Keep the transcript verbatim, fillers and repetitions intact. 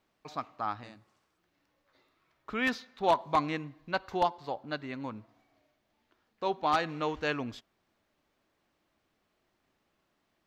sakta hen Chris thuak bangin na thuak zo na diangun to pa in no te lung